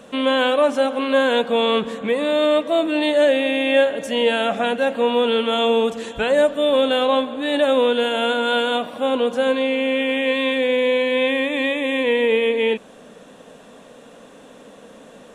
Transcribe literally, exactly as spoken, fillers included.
ما رزقناكم من قبل أن يأتي أحدكم الموت فيقول رب لولا أخرتني